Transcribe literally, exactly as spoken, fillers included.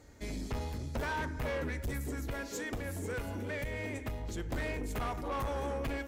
Blackberry kisses when she misses me. She brings my phone.